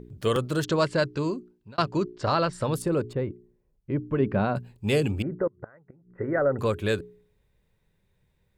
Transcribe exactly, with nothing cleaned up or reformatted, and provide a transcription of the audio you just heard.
దురదృష్టవశాత్తు నాకు చాలా సమస్యలొచ్చాయి, ఇప్పుడిక నేను మీతో బ్యాంకింగ్ చెయ్యాలనుకోవట్లేదు.